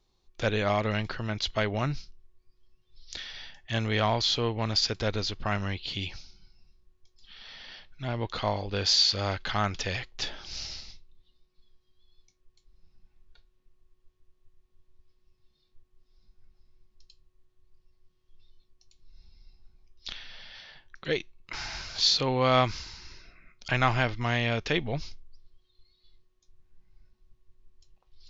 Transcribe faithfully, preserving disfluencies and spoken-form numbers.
that it auto increments by one. And we also want to set that as a primary key. And I will call this uh, contact. Great. So uh, I now have my uh, table.